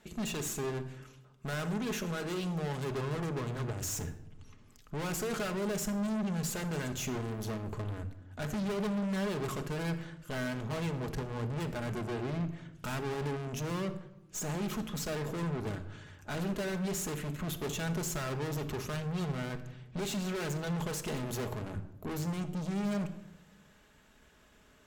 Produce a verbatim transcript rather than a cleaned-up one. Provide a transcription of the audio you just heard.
نشسته، مأمورش اومده این معاهده ها رو با اینا بسته. رؤسای قبایل اصلا نمیدونستن دارن چی رو امضا میکنن. حتی یادمون نره به خاطر قرنهای متمادی بردهداری قبایل اونجا ضعیف و تو سر خور بودن. از اون طرف یه سفیدپوست با چند تا سرباز و تفنگ میومد یه چیزی رو از اینا میخواست که امضا کنن. گزینه دیگه هم